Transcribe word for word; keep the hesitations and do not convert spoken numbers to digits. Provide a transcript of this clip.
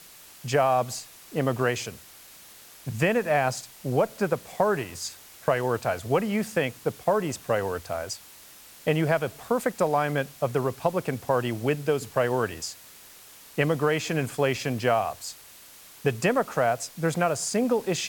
jobs, immigration. Then it asked, what do the parties prioritize? What do you think the parties prioritize? And you have a perfect alignment of the Republican Party with those priorities: immigration, inflation, jobs. The Democrats, there's not a single issue